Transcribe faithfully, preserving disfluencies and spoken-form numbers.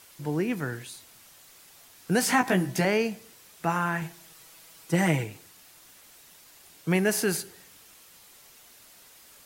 believers. And this happened day by day. I mean, this is